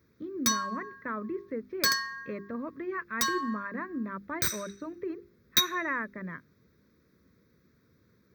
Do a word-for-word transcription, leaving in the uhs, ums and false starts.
ᱤᱧ ᱱᱟᱣᱟᱱ ᱠᱟᱹᱣᱰᱤ ᱥᱮᱪᱮᱫ ᱮᱛᱚᱦᱚᱵ ᱨᱮᱭᱟᱜ ᱟᱹᱰᱤ ᱢᱟᱨᱟᱝ ᱱᱟᱯᱟᱭ ᱚᱨᱥᱚᱝ ᱛᱮᱧ ᱦᱟᱦᱟᱲᱟ ᱟᱠᱟᱱᱟ ᱾